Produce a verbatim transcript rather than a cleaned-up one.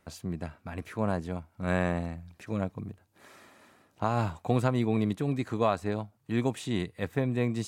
맞습니다. 많이 피곤하죠. 네, 피곤할 겁니다. 아, 공삼이공님이 쫑디 그거 아세요? 일곱 시 에프엠 대행진